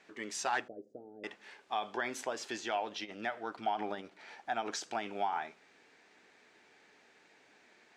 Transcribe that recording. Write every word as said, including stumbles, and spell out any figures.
We're doing side-by-side uh, brain slice physiology and network modeling, and I'll explain why.